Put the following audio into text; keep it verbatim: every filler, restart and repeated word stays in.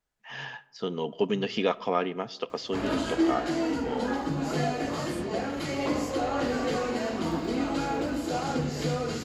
そのゴミの日が変わりますとか、そういうのとか、もう